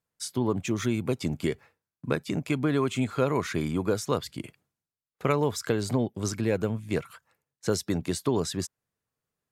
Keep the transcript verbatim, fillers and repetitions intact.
стулом чужие ботинки. Ботинки были очень хорошие, югославские. Фролов скользнул взглядом вверх. Со спинки стула свистал